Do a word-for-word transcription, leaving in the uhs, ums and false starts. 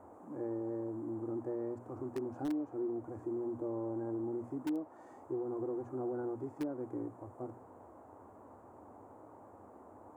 Eh, durante estos últimos años ha habido un crecimiento en el municipio y bueno, creo que es una buena noticia de que por parte